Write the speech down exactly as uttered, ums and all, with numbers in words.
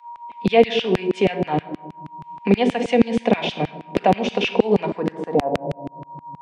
Я решила идти одна. Мне совсем не страшно, потому что школа находится рядом.